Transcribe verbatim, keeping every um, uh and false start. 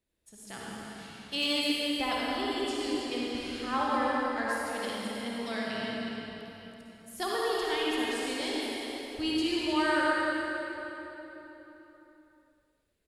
system is that we need to empower our students in learning. So many times our students, we do more